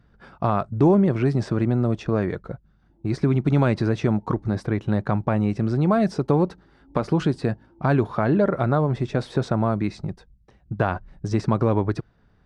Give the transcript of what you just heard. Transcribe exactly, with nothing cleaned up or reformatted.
о доме в жизни современного человека. Если вы не понимаете, зачем крупная строительная компания этим занимается, то вот послушайте Алю Халлер, она вам сейчас все сама объяснит. Да, здесь могла бы быть